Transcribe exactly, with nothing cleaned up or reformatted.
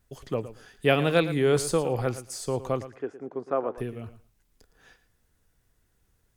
abortlov, gjerne religiøse og helst såkalt kristenkonservative.